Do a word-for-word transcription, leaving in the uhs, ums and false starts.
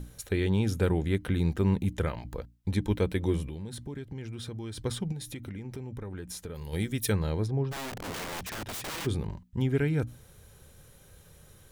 состоянии здоровья Клинтон и Трампа. Депутаты Госдумы спорят между собой о способности Клинтон управлять страной, ведь она, возможно, чем-то серьезным, невероятным.